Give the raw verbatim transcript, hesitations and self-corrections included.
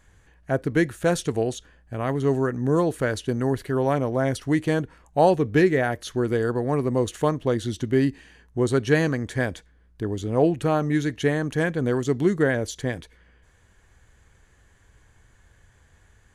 At the big festivals, and I was over at Merlefest in North Carolina last weekend, all the big acts were there, but one of the most fun places to be was a jamming tent. There was an old-time music jam tent, and there was a bluegrass tent.